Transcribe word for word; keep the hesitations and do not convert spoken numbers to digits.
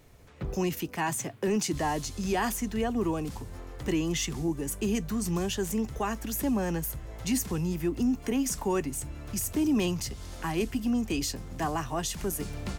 Com eficácia anti-idade e ácido hialurônico, preenche rugas e reduz manchas em quatro semanas. Disponível em três cores. Experimente a E-Pigmentation da La Roche-Posay.